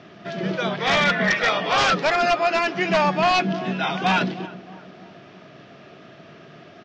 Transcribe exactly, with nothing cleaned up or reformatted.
जिंदाबाद जिंदाबाद धर्मेंद्र प्रधान जिंदाबाद जिंदाबाद